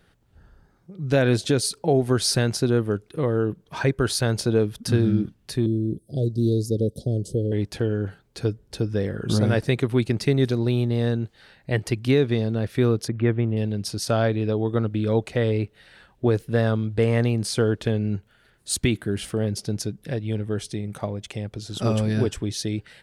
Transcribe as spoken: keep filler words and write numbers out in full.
that is just oversensitive or or hypersensitive to mm-hmm. to ideas that are contrary to to to theirs. Right. And I think if we continue to lean in and to give in, I feel it's a giving in in society that we're going to be okay with them banning certain speakers, for instance, at, at university and college campuses, which, oh, yeah. which we see.